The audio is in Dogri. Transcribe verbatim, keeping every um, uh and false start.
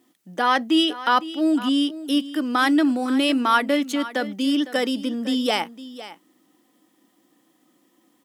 दादी आपूं गी इक मनमोह्ने माडल च तब्दील करी दिंदी ऐ।